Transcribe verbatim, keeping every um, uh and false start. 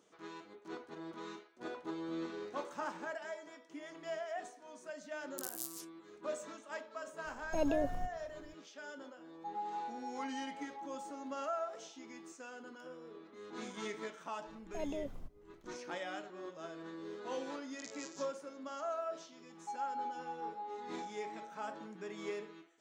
O kahır ayılıp gelmez olsa canına, o söz aytmasa herinin şanına. Ol erkek kosulmuş yigit sanına, iki kadın bir şayar olar. Ol erkek kosulmuş yigit sanına, iki kadın bir yer